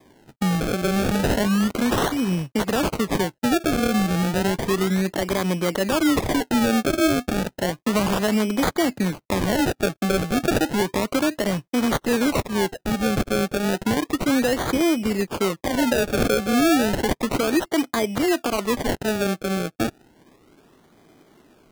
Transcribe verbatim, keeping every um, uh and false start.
Здравствуйте. Вы набираете линию программы благодарности и интернет. Ваш звонок бесплатный. Пожалуйста, дождитесь ответа оператора. Вас приветствует агентство интернет-маркетинга SEObility. Ожидайте соединения со специалистом отдела по работе с интернетом.